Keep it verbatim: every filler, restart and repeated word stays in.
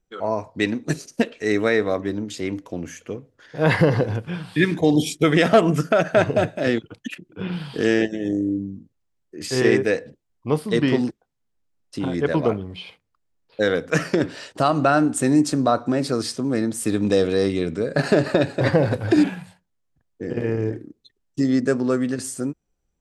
Diyorum. Ah benim eyvah eyvah benim şeyim konuştu. Benim konuştu bir anda. Eyvah. Ee, E, şeyde nasıl bir Apple ha, T V'de Apple'da var. mıymış? Evet. Tam ben senin için bakmaya çalıştım. Benim Siri'm devreye girdi. Ee, E, T V'de bulabilirsin.